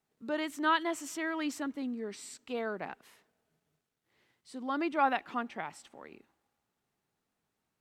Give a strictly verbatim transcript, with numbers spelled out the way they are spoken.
but it's not necessarily something you're scared of. So let me draw that contrast for you.